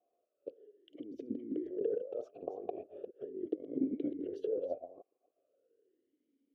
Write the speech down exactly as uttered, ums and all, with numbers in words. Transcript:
Außerdem behindert das Gebäude eine Bar und ein Restaurant.